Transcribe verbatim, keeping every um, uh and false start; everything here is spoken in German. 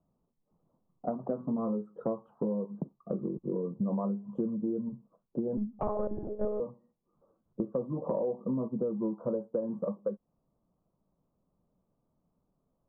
Einfach ganz normales Kraftsport, also so normales Gym gehen. gehen. Oh, ich versuche auch immer wieder so Calisthenics-Aspekte